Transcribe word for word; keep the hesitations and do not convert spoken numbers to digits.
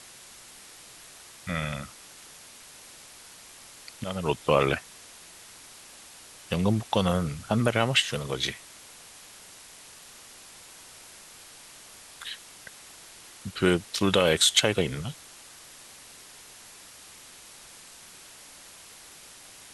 음, 나는 로또 할래. 연금 복권은 한 달에 한 번씩 주는 거지. 그, 둘 다 액수 차이가 있나?